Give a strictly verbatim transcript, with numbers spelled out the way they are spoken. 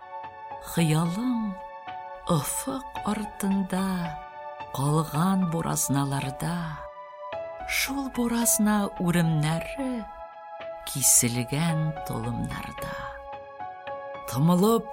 Хыялың ufuk артында қалған боразналарда, шул боразна үрімнәрі киселгән толымнарда. Тымылып